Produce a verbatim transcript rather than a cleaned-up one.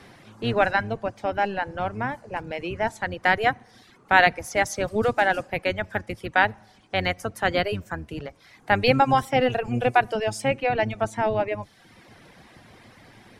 y guardando pues todas las normas, las medidas sanitarias para que sea seguro para los pequeños participar en estos talleres infantiles. También vamos a hacer el, un reparto de obsequios. El año pasado habíamos